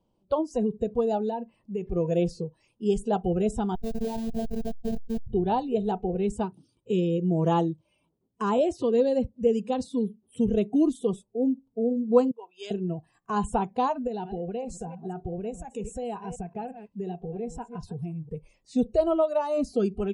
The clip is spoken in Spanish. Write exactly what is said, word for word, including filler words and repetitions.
entonces usted puede hablar de progreso. Y es la pobreza material y es la pobreza eh, moral. A eso debe de dedicar su, sus recursos un, un buen gobierno, a sacar de la pobreza, la pobreza que sea, a sacar de la pobreza a su gente. Si usted no logra eso y por el